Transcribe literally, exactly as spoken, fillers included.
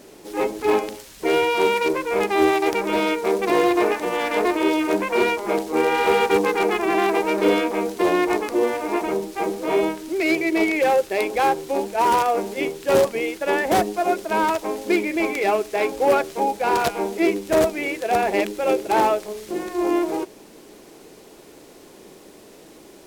Got boek out, niet zo wieder heppelen trouwt. Migi, migi, altijd kort boek out, niet zo wieder heppelen trouwt.